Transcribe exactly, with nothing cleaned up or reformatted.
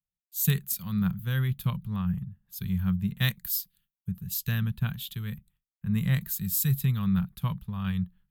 sits on that very top line. So you have the X with the stem attached to it, and the X is sitting on that top line